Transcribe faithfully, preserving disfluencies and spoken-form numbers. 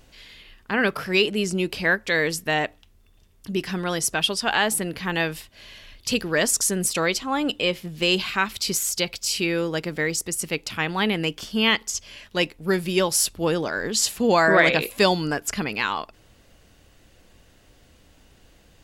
I don't know, create these new characters that become really special to us and kind of take risks in storytelling if they have to stick to like a very specific timeline and they can't like reveal spoilers for right. like a film that's coming out.